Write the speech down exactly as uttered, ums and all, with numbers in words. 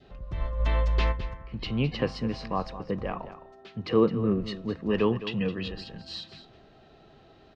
Continue testing the slots with a dowel until it moves with little to no resistance.